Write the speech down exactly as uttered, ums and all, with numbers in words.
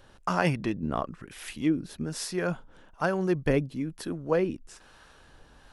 I did not refuse, monsieur. I only begged you to wait.